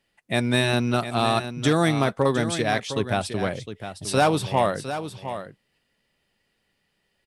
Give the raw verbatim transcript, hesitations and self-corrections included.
And then, and uh, then during uh, my program, during she actually program, passed she away. Actually passed so away. That was hard. So that was hard.